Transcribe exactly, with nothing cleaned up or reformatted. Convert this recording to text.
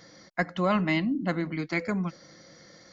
Actualment, la biblioteca museu